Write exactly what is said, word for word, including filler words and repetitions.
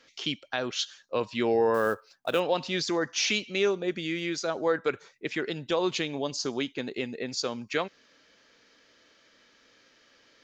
keep out of your, I don't want to use the word cheat meal, maybe you use that word, but if you're indulging once a week in, in, in some junk